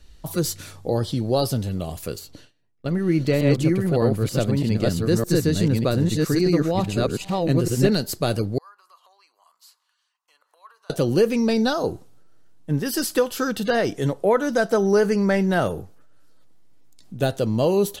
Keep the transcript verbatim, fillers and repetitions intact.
office or he wasn't in office. Let me read Daniel so chapter four and verse seventeen again. This decision is by the decree of the watchers, and the sentence by the word of the holy ones, in order that the living may know. And this is still true today. In order that the living may know that the Most